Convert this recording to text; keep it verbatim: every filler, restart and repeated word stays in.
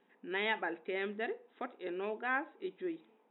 nayaɓal temedere foote e nogas e joyi